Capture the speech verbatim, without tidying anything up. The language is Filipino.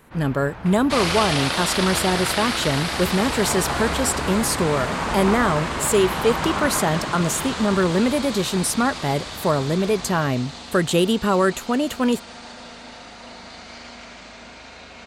Number, number one in customer satisfaction with mattresses purchased in-store. And now, save fifty percent on the Sleep Number Limited Edition Smart Bed for a limited time. For J D Power twenty twenty